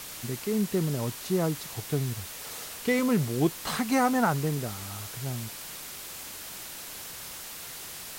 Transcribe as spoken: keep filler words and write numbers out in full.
근데 게임 때문에 어찌할지 걱정입니다. 게임을 못하게 하면 안 됩니다. 그냥